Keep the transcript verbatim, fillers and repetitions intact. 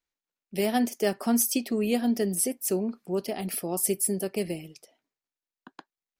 Während der konstituierenden Sitzung wurde ein Vorsitzender gewählt.